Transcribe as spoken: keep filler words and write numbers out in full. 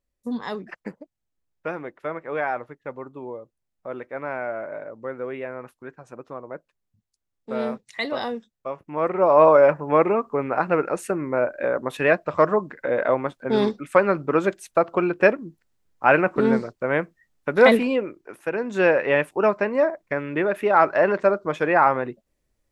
هم قوي. فاهمك فاهمك قوي على فكره برضو. اقول لك انا باي ذا واي، يعني انا في كليه حسابات ومعلومات. ف امم ف حلو قوي. ففي مرة اه يعني في مرة كنا احنا بنقسم آه، مشاريع التخرج، آه، او مش... امم الفاينل بروجكتس بتاعت كل ترم علينا امم كلنا، تمام. فبيبقى حلو. في فرنج، يعني في اولى وتانية كان بيبقى فيه على الاقل ثلاث مشاريع عملي.